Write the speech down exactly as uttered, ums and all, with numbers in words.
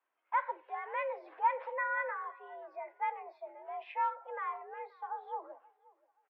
Iqeddamen zgan ttnaɣen ɣef yizerfan-nsen, maca imεellmen sεuẓẓugen.